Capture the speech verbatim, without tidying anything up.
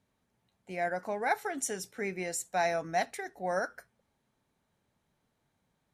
The article references previous biometric work.